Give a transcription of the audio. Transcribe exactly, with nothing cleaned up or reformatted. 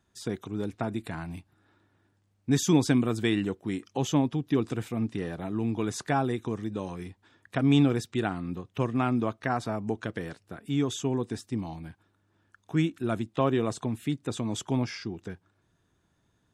se crudeltà di cani. Nessuno sembra sveglio qui, o sono tutti oltre frontiera, lungo le scale e i corridoi. Cammino respirando, tornando a casa a bocca aperta, io solo testimone. Qui la vittoria o la sconfitta sono sconosciute.